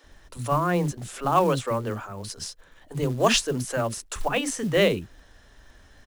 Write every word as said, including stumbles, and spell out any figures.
vines and flowers around their houses, and they wash themselves twice a day.